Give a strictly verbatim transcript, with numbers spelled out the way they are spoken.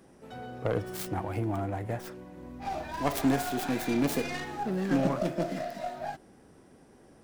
But it's not what he wanted, I guess. Watching this just makes me miss it more.